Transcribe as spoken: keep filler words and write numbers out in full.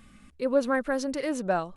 It was my present to Isabel.